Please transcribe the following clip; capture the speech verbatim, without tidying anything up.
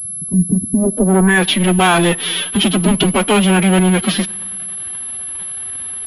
con il trasporto delle merci globale, a un certo punto un patogeno arriva in un ecosistema